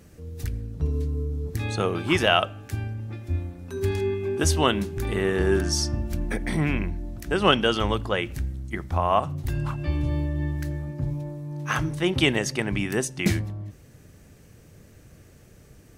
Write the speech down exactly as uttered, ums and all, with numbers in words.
So he's out. This one is... this one doesn't look like your paw. I'm thinking it's going to be this dude.